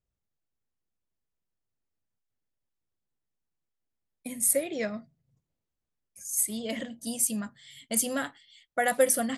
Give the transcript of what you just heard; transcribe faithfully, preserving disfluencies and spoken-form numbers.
¿En serio? Sí, es riquísima. Encima, para personas